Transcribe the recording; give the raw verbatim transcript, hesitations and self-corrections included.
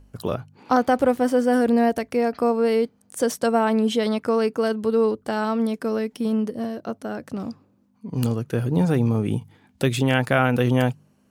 takhle. A ta profese zahrnuje taky jako cestování, že několik let budou tam, několik jinde a tak, no. No tak to je hodně zajímavý. Takže nějaká, takže nějak